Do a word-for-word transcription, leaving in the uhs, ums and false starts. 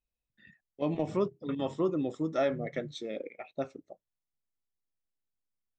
والمفروض المفروض المفروض اي ما كانش يحتفل طبعا.